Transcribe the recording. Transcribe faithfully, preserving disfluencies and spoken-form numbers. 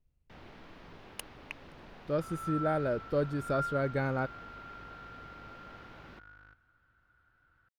Tɔsisi la le tɔdzisasra gã la.